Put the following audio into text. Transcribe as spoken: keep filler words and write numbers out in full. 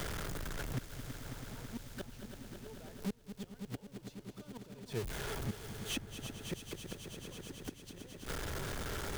છે